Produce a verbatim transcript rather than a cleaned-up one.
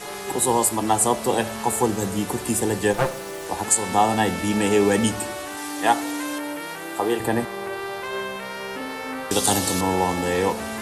kusoo hoos marnaa sababtoo ah qof walba hadii korkiisa la jeexo waxa ka soo daadanaya diimaha waa dhiig ya qabiilkani ila qaranka noo looneeyo